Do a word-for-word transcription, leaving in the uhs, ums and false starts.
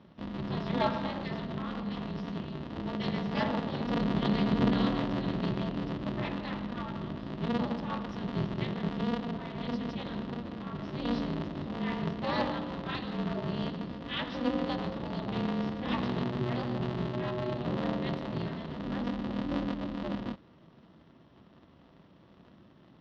Because you're upset, there's a problem that you see, but then instead of going to the one that you know that's going to be able to correct that problem, you go talk to these different people and entertain unfruitful conversations that instead of providing you relief, actually end up becoming a bigger distraction and derailing you from the path that you were meant to be on in the first place.